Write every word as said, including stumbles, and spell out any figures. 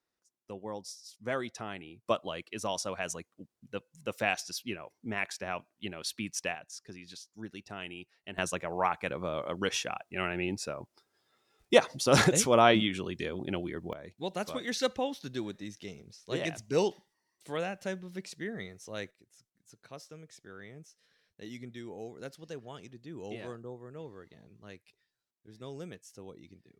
the world's very tiny, but like is also has like the the fastest, you know, maxed out, you know, speed stats because he's just really tiny and has like a rocket of a, a wrist shot. You know what I mean? So yeah, so that's what I usually do in a weird way. Well, that's but, what you're supposed to do with these games. Like yeah. It's built for that type of experience. Like it's it's a custom experience that you can do over. That's what they want you to do over yeah. and over and over again. Like there's no limits to what you can do.